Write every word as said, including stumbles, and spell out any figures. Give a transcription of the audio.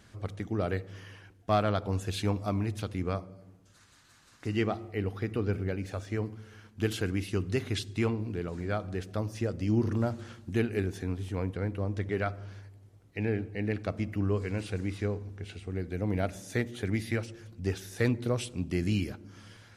particulares para la concesión administrativa que lleva el objeto de realización del servicio de gestión de la unidad de estancia diurna del excelentísimo Ayuntamiento de Antequera en el, en el capítulo, en el servicio que se suele denominar servicios de centros de día.